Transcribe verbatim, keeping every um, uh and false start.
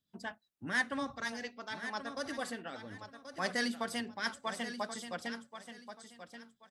माटोमा प्राङ्गारिक पदार्थ मात्र कति पर्सेन्ट रहेको हुन्छ पैंतालीस पर्सेन्ट पाँच पर्सेन्ट पच्चीस पर्सेन्ट